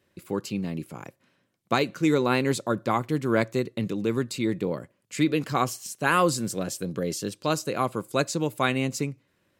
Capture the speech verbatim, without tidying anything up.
fourteen ninety-five. Bite Clear aligners are doctor-directed and delivered to your door. Treatment costs thousands less than braces, plus they offer flexible financing